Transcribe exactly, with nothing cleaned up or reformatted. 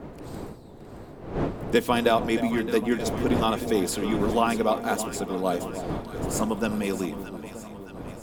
They find out maybe you're, that you're just putting on a face or you were lying about aspects of your life. Some of them may leave.